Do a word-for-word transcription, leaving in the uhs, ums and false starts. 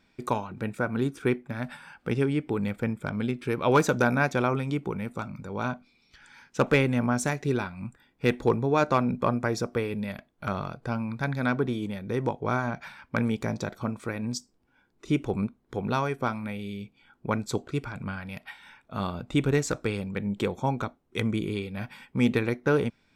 ก่อนเป็น Family Trip นะไปเที่ยวญี่ปุ่นเนี่ยเป็น Family Trip เอาไว้สัปดาห์หน้าจะเล่าเรื่องญี่ปุ่นให้ฟังแต่ว่าสเปนเนี่ยมาแทรกทีหลังเหตุผลเพราะว่าตอนตอนไปสเปนเนี่ยเอ่อทางท่านคณบดีเนี่ยได้บอกว่ามันมีการจัดคอนเฟรนซ์ที่ผมผมเล่าให้ฟังในวันศุกร์ที่ผ่านมาเนี่ยเอ่อที่ประเทศสเปนเป็นเกี่ยวข้องกับ เอ็ม บี เอ นะมี Director